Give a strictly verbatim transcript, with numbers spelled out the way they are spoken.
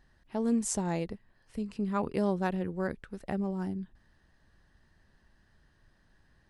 Helen sighed, thinking how ill that had worked with Emmeline.